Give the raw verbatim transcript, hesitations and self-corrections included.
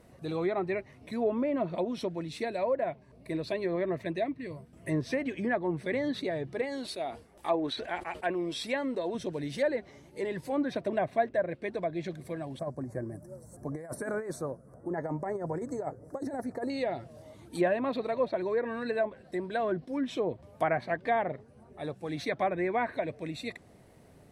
del gobierno anterior, que hubo menos abuso policial ahora que en los años de gobierno del Frente Amplio? ¿En serio? ¿Y una conferencia de prensa abus- a- a- anunciando abusos policiales? En el fondo es hasta una falta de respeto para aquellos que fueron abusados policialmente. Porque hacer de eso una campaña política, vayan a la fiscalía. Y además otra cosa, al gobierno no le da temblado el pulso para sacar a los policías, para dar de baja a los policías